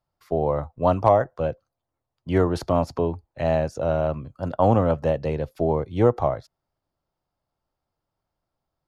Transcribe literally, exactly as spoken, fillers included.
for one part, but you're responsible as um, an owner of that data for your parts.